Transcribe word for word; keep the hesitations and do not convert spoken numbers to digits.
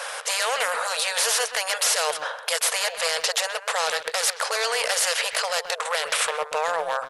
The owner who uses a thing himself gets the advantage in the product as clearly as if he collected rent from a borrower.